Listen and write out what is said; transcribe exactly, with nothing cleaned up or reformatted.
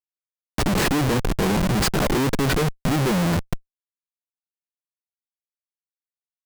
Viel wertvoller als chaotische Übungen.